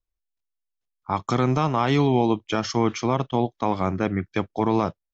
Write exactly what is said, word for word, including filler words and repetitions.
Акырындан айыл болуп жашоочулар толукталганда мектеп курулат.